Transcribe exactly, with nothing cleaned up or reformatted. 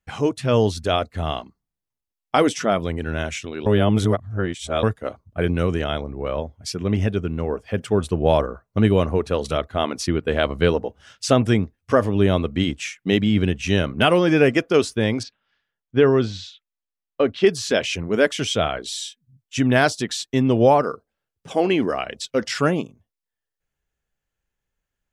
Hotels dot com. I was traveling internationally. I didn't know the island well. I said, let me head to the north, head towards the water. Let me go on Hotels dot com and see what they have available. Something preferably on the beach, maybe even a gym. Not only did I get those things, there was a kids session with exercise, gymnastics in the water, pony rides, a train.